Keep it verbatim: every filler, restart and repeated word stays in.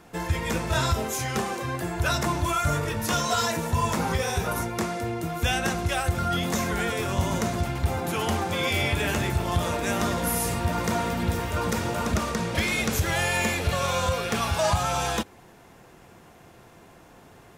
Thinking about you, that will work until I forget that I've got betrayal. Don't need anyone else. Betrayal, your own.